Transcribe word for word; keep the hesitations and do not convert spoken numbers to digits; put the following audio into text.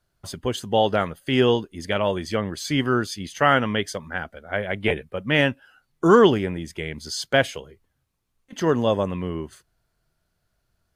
to push the ball down the field. He's got all these young receivers. He's trying to make something happen. I, I get it. But, man, early in these games especially, get Jordan Love on the move.